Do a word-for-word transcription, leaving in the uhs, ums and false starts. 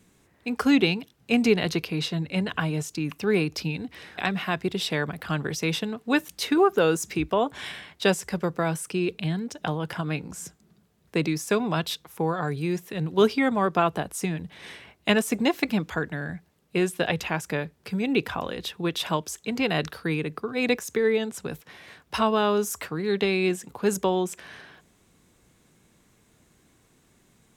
including Indian education in I S D three eighteen. I'm happy to share my conversation with two of those people, Jessica Bobrowski and Ella Cummings. They do so much for our youth, and we'll hear more about that soon. And a significant partner is the Itasca Community College, which helps Indian Ed create a great experience with powwows, career days, and quiz bowls.